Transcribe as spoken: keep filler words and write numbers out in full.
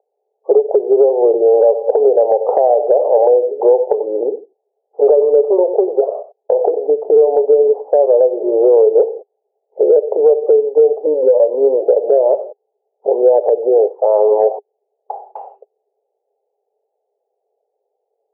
olu kuziba buli nga kkumi na mukaaga omwezi gw'okubiri nga luno tulukuza okujjukira omugenzi Ssaabalabirizi oyo eyattibwa Pulezidenti Idi Amin Dada mu myaka gy'ensanvu.